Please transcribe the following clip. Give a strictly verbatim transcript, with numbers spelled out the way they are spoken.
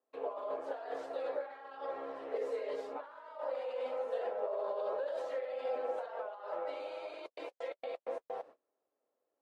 Won't touch the ground, it's itch my wings and pull the strings. I brought these strings.